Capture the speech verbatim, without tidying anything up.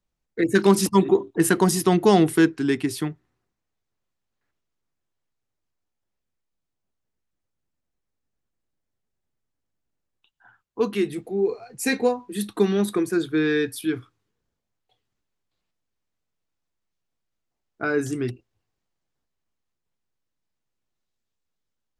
Et ça consiste en quoi, et ça consiste en quoi, en fait, les questions? Ok, du coup, tu sais quoi? Juste commence, comme ça, je vais te suivre. Vas-y, mec.